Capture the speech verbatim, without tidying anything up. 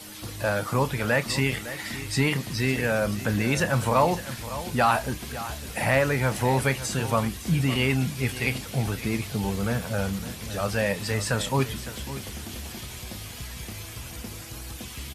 uh, grote gelijk, zeer, zeer, zeer uh, belezen en vooral ja, heilige voorvechter van iedereen heeft recht om verdedigd te worden. Hè. Uh, ja, zij, zij is zelfs ooit